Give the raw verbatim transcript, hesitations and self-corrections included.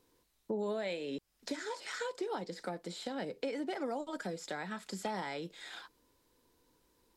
Boy, how, how do I describe this show? It is a bit of a roller coaster, I have to say.